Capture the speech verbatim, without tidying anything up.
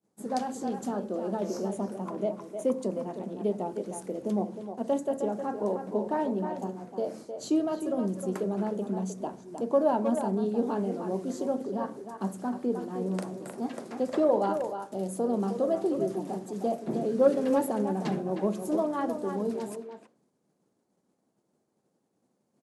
素晴らしいチャートを描いてくださったので説著の中に入れたわけですけれども、私たちは過去ごかいにわたって終末論について学んできました。でこれはまさにヨハネの黙示録が扱っている内容なんですね。で今日は、えー、そのまとめという形で、でいろいろ皆さんの中にもご質問があると思います。